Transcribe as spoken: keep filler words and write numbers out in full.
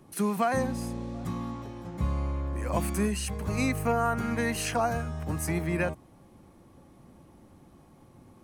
Du weißt, wie oft ich Briefe an dich schreib und sie wieder